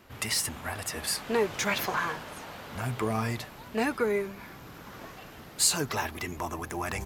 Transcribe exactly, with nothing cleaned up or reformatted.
Distant relatives. No dreadful hands. No bride. No groom. So glad we didn't bother with the wedding.